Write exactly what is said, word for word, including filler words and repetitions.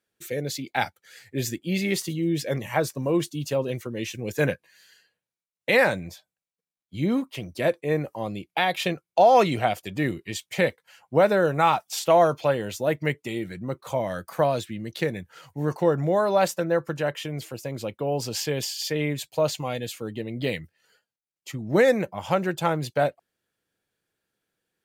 Fantasy app. It is the easiest to use and has the most detailed information within it. And you can get in on the action. All you have to do is pick whether or not star players like McDavid, McCarr, Crosby, McKinnon will record more or less than their projections for things like goals, assists, saves, plus minus for a given game. To win a hundred times bet